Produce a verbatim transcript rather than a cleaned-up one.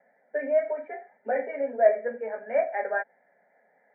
तो ये कुछ मल्टीलिंगुअलिज्म के हमने एडवांटेज